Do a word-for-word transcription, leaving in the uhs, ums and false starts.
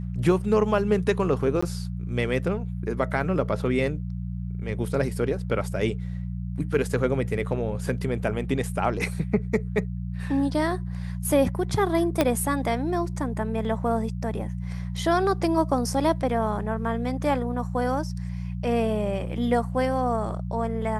yo normalmente con los juegos me meto, es bacano, la paso bien, me gustan las historias, pero hasta ahí. Uy, pero este juego me tiene como sentimentalmente inestable. Mira, se escucha re interesante. A mí me gustan también los juegos de historias. Yo no tengo consola, pero normalmente algunos juegos eh, los juego o en la